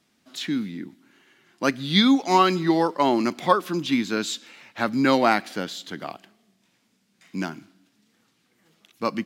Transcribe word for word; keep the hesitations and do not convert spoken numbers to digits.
to you. Like you on your own, apart from Jesus, have no access to God. None. But because